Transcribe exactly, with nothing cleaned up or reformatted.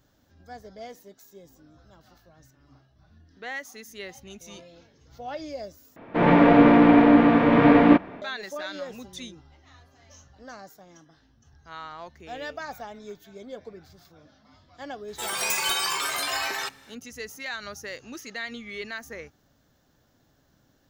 First about six years na for France. About six years ninety. Four years. Ban sano muti. Na asanyaba. Ah, okay. Ene ba asani etu ye na ekobe fufuru. Na we so aba. Nti se sia no se musidan ni wie na se